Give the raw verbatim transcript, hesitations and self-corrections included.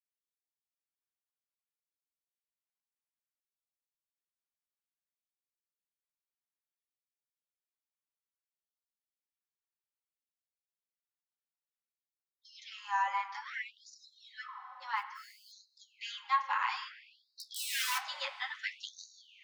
Ờ, lần thứ hai nó sẽ nhẹ hơn, nhưng mà thường vì nó phải chiến dịch đó nó phải